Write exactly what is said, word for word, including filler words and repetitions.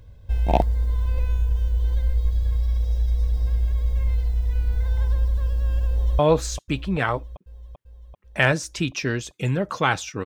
All speaking out as teachers in their classroom